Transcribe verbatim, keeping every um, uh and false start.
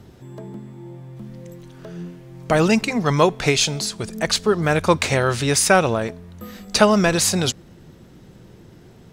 By linking remote patients with expert medical care via satellite, telemedicine is